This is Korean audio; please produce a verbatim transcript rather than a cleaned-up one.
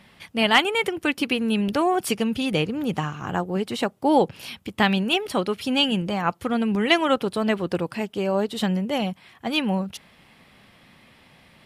네, 라니네 등불티비님도 지금 비 내립니다 라고 해주셨고, 비타민님 저도 비냉인데 앞으로는 물냉으로 도전해보도록 할게요 해주셨는데, 아니 뭐